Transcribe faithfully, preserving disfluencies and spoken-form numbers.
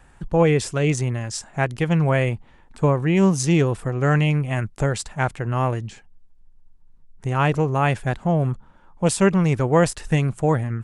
Boyish laziness had given way to a real zeal for learning and thirst after knowledge. The idle life at home was certainly the worst thing for him,